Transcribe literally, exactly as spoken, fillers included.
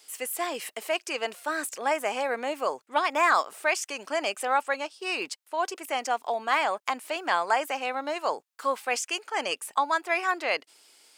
It's for safe, effective and fast laser hair removal. Right now, Fresh Skin Clinics are offering a huge forty percent off all male and female laser hair removal. Call Fresh Skin Clinics on one three hundred.